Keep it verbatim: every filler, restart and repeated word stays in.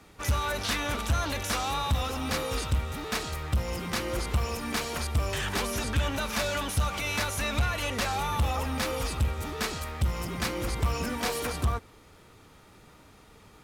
Måste blunda för de saker jag ser varje dag.